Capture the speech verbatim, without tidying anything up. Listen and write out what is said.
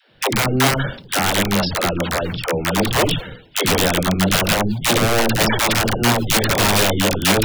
ጤናና ለዓለም ያስተላልፏቸው መልዕክቶች ችግር ያለመመጣጠን፣ የመስፋፋትና የከባቢ አየር